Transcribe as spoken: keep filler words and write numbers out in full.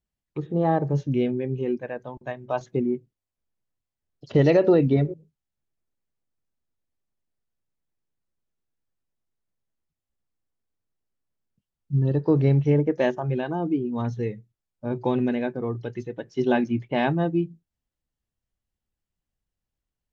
कुछ नहीं यार, बस गेम वेम खेलता रहता हूँ टाइम पास के लिए। खेलेगा तू एक गेम? मेरे को गेम खेल के पैसा मिला ना अभी वहां से। अ, कौन बनेगा करोड़पति से पच्चीस लाख जीत के आया मैं अभी।